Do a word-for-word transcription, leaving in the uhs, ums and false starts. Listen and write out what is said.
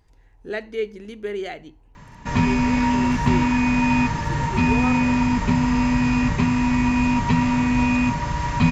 laddeji Liberia ɗi